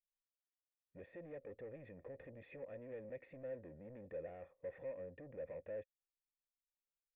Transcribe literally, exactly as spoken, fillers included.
Le C E L I A P autorise une contribution annuelle maximale de huit mille dollars, offrant un double avantage.